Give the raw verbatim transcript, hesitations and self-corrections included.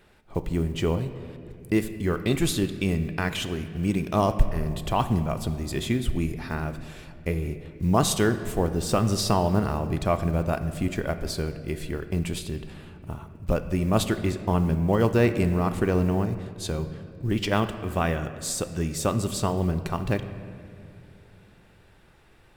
Hope you enjoy. If you're interested in actually meeting up and talking about some of these issues, we have a muster for the Sons of Solomon. I'll be talking about that in a future episode if you're interested. Uh, but the muster is on Memorial Day in Rockford, Illinois, so reach out via the Sons of Solomon contact